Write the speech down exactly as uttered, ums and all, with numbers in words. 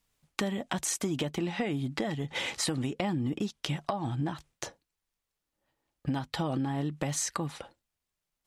att stiga till höjder som vi ännu icke anat. Nathanael Beskov.